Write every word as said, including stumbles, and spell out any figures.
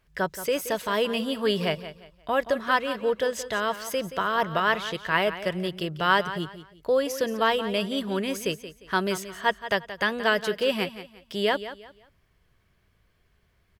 कब से सफाई नहीं हुई है और तुम्हारे होटल स्टाफ से बार बार शिकायत करने के बाद भी कोई सुनवाई नहीं होने से हम इस हद तक तंग आ चुके हैं कि अब